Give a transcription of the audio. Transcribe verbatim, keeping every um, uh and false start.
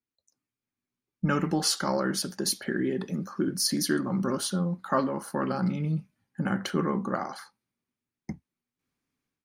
Notable scholars of this period include Cesare Lombroso, Carlo Forlanini, and Arturo Graf.